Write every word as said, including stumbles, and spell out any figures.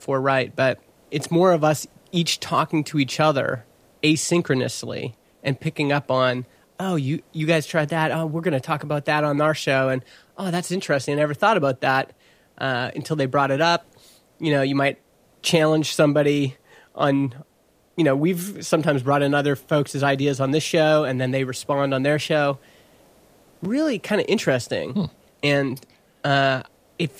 for right, but it's more of us each talking to each other asynchronously and picking up on, oh, you, you guys tried that. Oh, we're going to talk about that on our show. And, oh, that's interesting. I never thought about that uh, until they brought it up. You know, you might challenge somebody on, you know, we've sometimes brought in other folks' ideas on this show, and then they respond on their show. Really kind of interesting. Hmm. And uh, if